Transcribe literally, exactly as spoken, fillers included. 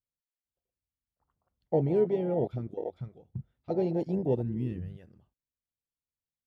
哦，《明日边缘》我看过，我看过，他跟一个英国的女演员演的嘛。